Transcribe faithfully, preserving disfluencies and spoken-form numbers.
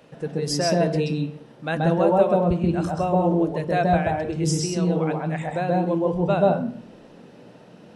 الرسالة ما تواترت به الأخبار وتتابعت به السير عن الأحبار والرهبان